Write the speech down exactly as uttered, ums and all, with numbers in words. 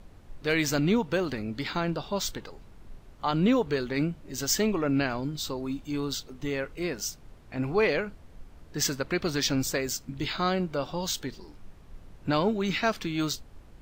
There is a new building behind the hospital. A new building is a singular noun, so we use there is. And where? This is the preposition says behind the hospital. Now we have to use